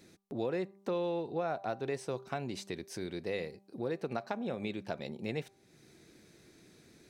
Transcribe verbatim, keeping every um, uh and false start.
ウォレットはアドレスを管理しているツールで、ウォレットの中身を見るために エヌエフティー